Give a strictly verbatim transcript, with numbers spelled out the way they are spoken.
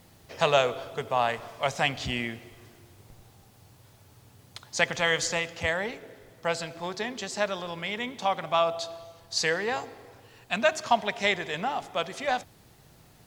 hello, goodbye, or thank you. Secretary of State Kerry, President Putin just had a little meeting talking about Syria, and that's complicated enough, but if you have